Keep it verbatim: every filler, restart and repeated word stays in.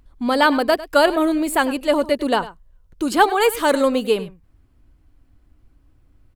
मला मदत कर म्हणून मी सांगितले होते तुला. तुझ्यामुळेच हारलो मी गेम.